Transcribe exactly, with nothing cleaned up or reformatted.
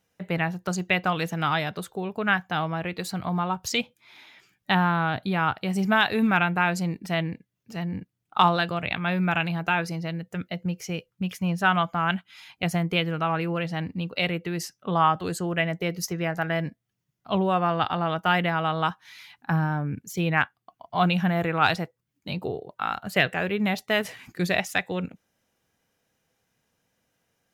pidän se tosi petollisena ajatuskulkuna, että oma yritys on oma lapsi. Ää, ja, ja siis mä ymmärrän täysin sen, sen allegorian. Mä ymmärrän ihan täysin sen, että, että miksi, miksi niin sanotaan. Ja sen tietyllä tavalla juuri sen niin kuin erityislaatuisuuden ja tietysti vielä tälleen luovalla alalla, taidealalla äm, siinä on ihan erilaiset niin kuin, äh, selkäydinnesteet kyseessä kuin